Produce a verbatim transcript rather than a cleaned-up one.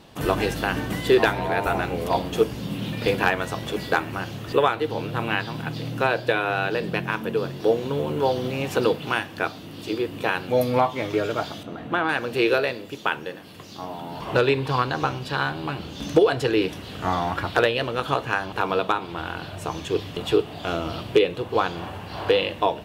ล็อกเอสตาชื่อดังแล้วตอนนั้นออกชุดเพลงไทยมาสองชุดดังมากระหว่างที่ผมทำงานท้องอัดก็จะเล่นแบ็กอัพไปด้วยวงนู้นวงนี้สนุกมากกับชีวิตการวงล็อกอย่างเดียวหรือเปล่าครับไม่ไม่บางทีก็เล่นพี่ปั่นด้วยนะนรินทร์นะบางช้างบ้างปุ๊อัญชลีอ๋อครับอะไรเงี้ยมันก็เข้าทางทำอัลบั้มมาสองชุดชุดเอ่อเปลี่ยนทุกวันไปออก